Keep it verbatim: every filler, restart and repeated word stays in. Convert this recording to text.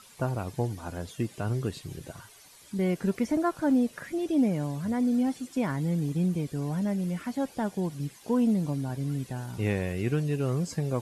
없다라고 말할 수 있다는 것입니다. 네, 그렇게 생각하니 큰일이네요. 하나님이 하시지 않은 일인데도 하나님이 하셨다고 믿고 있는 것 말입니다. 예, 이런 일은 생각